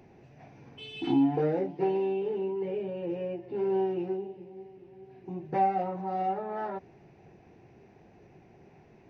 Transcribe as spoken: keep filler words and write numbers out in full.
मदीने की बहार